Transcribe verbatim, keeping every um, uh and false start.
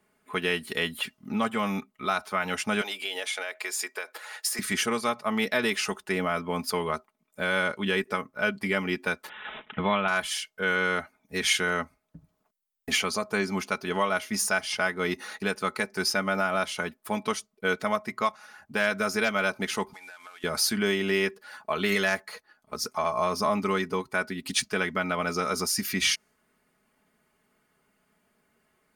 hogy egy, egy nagyon látványos, nagyon igényesen elkészített sci-fi sorozat, ami elég sok témát boncolgat. Ugye itt a eddig említett vallás és, és az ateizmus, tehát ugye a vallás visszásságai, illetve a kettő szembenállása egy fontos tematika, de, de azért emellett még sok mindenben, ugye a szülői lét, a lélek, az, az androidok, tehát ugye kicsit tényleg benne van ez a, ez a sci-fis